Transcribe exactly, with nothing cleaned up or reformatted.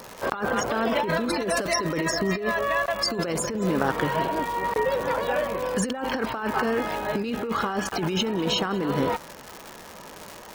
पाकिस्तान के दूसरे सबसे बड़े सूबे सूबे सिंध में वाक़ है। जिला थरपारकर मीरपुर खास डिवीजन में शामिल है।